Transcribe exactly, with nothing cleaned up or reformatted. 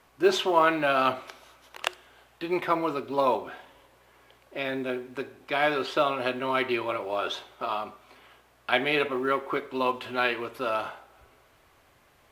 This one uh, didn't come with a globe, and the, the guy that was selling it had no idea what it was. Um, I made up a real quick globe tonight with uh,